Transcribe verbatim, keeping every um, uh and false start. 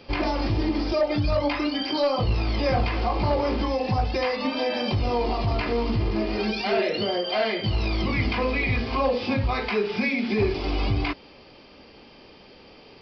Gotta see me, show me love up in the club. Yeah, I'm always doing my thing. You niggas know how I do. Hey, hey, please believe this flow sick like diseases.